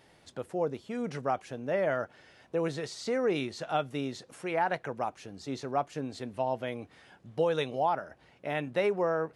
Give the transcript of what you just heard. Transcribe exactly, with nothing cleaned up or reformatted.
Before the huge eruption there, there was a series of these phreatic eruptions, these eruptions involving boiling water. And they were